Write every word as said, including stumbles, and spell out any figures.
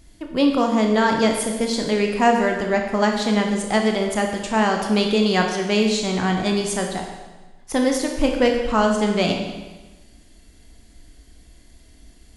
Winkle had not yet sufficiently recovered the recollection of his evidence at the trial to make any observation on any subject, so Mister Pickwick paused in vain.